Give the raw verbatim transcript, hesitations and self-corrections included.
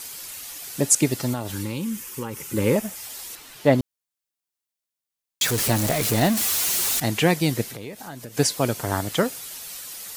Let's give it another name, like player. Then visual camera again, and drag in the player under this follow parameter.